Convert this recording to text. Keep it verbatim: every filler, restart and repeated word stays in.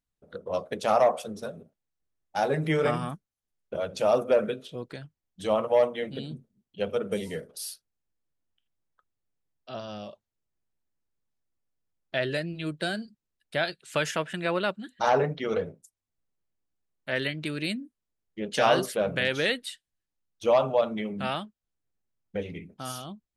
तो आपके चार ऑप्शंस हैं, एलन ट्यूरिंग, हाँ Charles Babbage, okay, John von Newton या फिर बिल गेट्स। एलन न्यूटन, क्या फर्स्ट ऑप्शन क्या बोला आपने? Alan Turing, Alan Turing, Charles Babbage, John von Newton, हाँ बिल गेट्स। हाँ